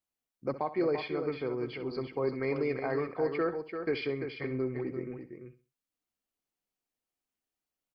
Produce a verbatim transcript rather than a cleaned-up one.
The population of the village was employed mainly in agriculture, fishing, and loom weaving.